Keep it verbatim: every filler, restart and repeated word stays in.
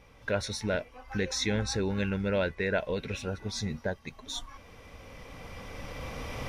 casos la flexión según el número altera otros rasgos sintácticos.